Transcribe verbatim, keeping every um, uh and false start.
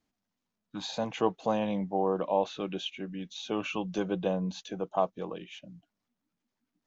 The Central Planning Board also distributes social dividends to the population.